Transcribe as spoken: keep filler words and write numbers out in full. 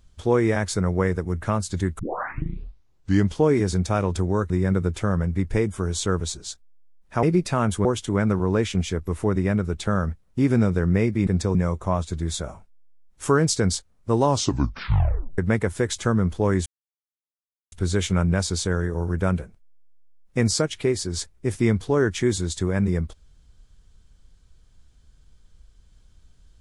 employee acts in a way that would constitute the employee is entitled to work the end of the term and be paid for his services. However, may be times when forced to end the relationship before the end of the term, even though there may be until no cause to do so. For instance, the loss of a job could make a fixed-term employee's position unnecessary or redundant. In such cases, if the employer chooses to end the employee